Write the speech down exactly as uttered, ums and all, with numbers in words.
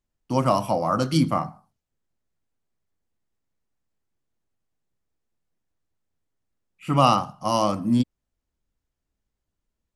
多少好玩儿的地方。是吧？哦，你